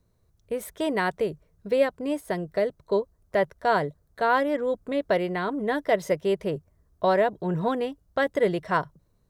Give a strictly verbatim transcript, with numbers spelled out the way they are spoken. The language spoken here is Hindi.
इसके नाते, वे अपने संकल्प को, तत्काल, कार्यरूप में परिनाम न कर सके थे, और अब उन्होंने, पत्र लिखा